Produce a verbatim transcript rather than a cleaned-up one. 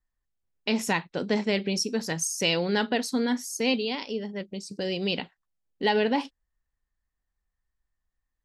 Exacto, desde el principio, o sea, sé una persona seria y desde el principio di, mira, la verdad es